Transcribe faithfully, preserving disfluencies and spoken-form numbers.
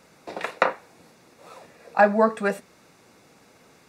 I worked with